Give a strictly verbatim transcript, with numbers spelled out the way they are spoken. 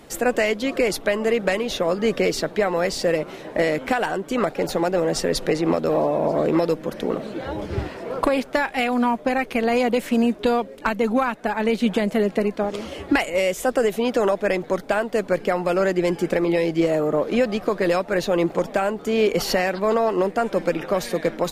Strategiche e spendere bene i soldi che sappiamo essere eh, calanti ma che insomma devono essere spesi in modo, in modo opportuno. Questa è un'opera che lei ha definito adeguata alle esigenze del territorio? Beh, è stata definita un'opera importante perché ha un valore di ventitré milioni di euro. Io dico che le opere sono importanti e servono non tanto per il costo che possono